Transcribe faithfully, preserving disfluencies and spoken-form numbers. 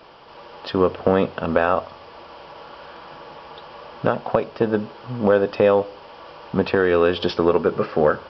to a point about not quite to the where the tail material is, just a little bit before.